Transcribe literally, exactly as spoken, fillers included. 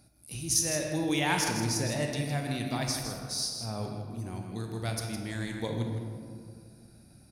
he said, well, we asked him, we said, Ed, do you have any advice for us? Uh, you know, we're, we're about to be married. What would